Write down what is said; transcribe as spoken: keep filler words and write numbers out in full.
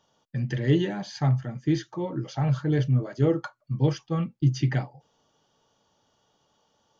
Entre ellas San Francisco, Los Ángeles, Nueva York, Boston y Chicago.